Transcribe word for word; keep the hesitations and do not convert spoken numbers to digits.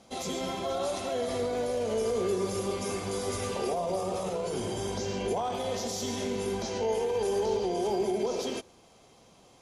Why can't you see? Oh.